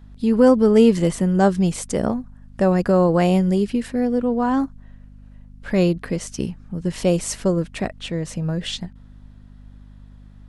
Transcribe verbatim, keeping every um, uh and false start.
You will believe this and love me still, though I go away and leave you for a little while?" prayed Christie, with a face full of treacherous emotion.